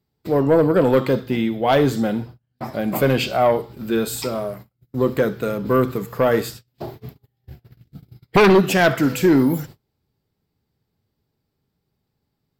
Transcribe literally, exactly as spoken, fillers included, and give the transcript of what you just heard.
Lord willing, we're going to look at the wise men and finish out this uh, look at the birth of Christ. Here in Luke chapter two,